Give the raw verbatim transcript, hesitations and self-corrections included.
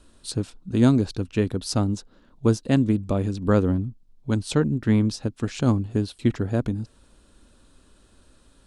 Joseph, the youngest of Jacob's sons, was envied by his brethren when certain dreams had foreshown his future happiness.